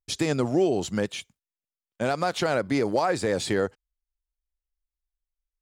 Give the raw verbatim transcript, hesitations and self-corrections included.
Understand the rules, Mitch. And I'm not trying to be a wise ass here.